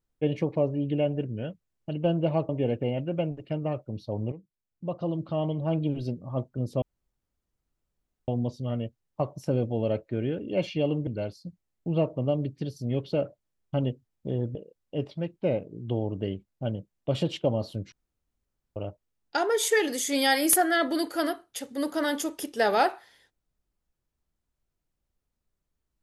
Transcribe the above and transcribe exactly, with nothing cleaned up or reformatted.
Beni çok fazla ilgilendirmiyor. Hani ben de hakkım gereken yerde ben de kendi hakkımı savunurum. Bakalım kanun hangimizin hakkını savunmasını hani haklı sebep olarak görüyor. Yaşayalım bir dersin. Uzatmadan bitirsin. Yoksa hani e, etmek de doğru değil. Hani başa çıkamazsın çünkü sonra. Ama şöyle düşün, yani insanlar bunu kanıp çok bunu kanan çok kitle var.